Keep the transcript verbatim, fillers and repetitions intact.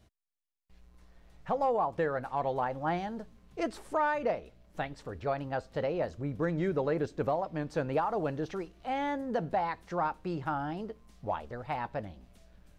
Hello out there in Autoline land. It's Friday. Thanks for joining us today as we bring you the latest developments in the auto industry and the backdrop behind why they're happening.